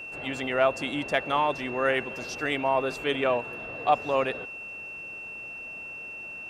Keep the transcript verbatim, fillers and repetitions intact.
Using your L T E technology, we're able to stream all this video, upload it,